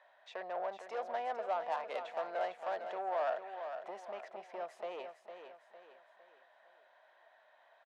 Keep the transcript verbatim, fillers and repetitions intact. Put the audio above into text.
Sure, no one steals my Amazon package from my front door. This makes me feel safe.